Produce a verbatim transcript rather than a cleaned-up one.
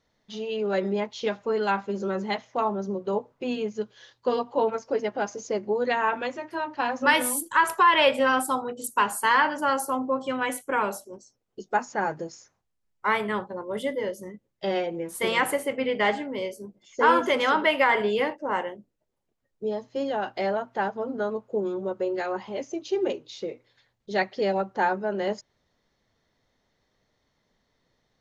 Aí minha tia foi lá, fez umas reformas, mudou o piso, colocou umas coisinhas para se segurar, mas aquela casa Mas não as paredes, elas são muito espaçadas, elas são um pouquinho mais próximas. espaçadas. Ai, não, pelo amor de Deus, né? É, minha Sem filha. acessibilidade mesmo. Ah, Sem não tem nenhuma acessibilidade. bengalinha, Clara. Minha filha, ela estava andando com uma bengala recentemente, já que ela estava, né,